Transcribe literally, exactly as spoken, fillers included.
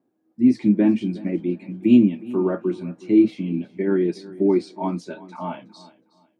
These conventions may be convenient for representation various voice onset times.